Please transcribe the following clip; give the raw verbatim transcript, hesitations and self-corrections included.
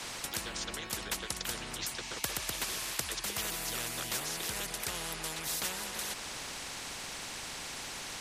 diversamente dalle altre riviste per partite, è specializzata in